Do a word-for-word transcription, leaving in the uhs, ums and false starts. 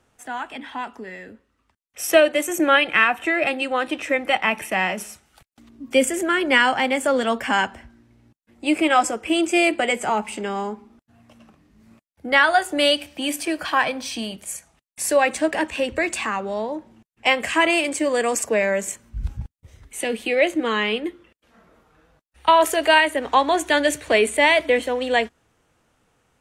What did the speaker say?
stock and hot glue. So this is mine after, and you want to trim the excess. This is mine now, and it's a little cup. You can also paint it, but it's optional. Now let's make these two cotton sheets. So I took a paper towel and cut it into little squares. So here is mine. Also guys, I'm almost done this playset. There's only like